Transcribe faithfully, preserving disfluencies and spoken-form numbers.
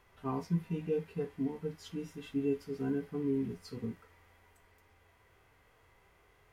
Draußenfeger kehrt Moritz schließlich wieder zu seiner Familie zurück.